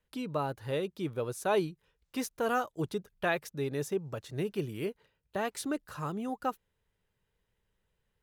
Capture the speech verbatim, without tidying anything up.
की बात है कि व्यवसायी किस तरह उचित टैक्स देने से बचने के लिए टैक्स में खामियों का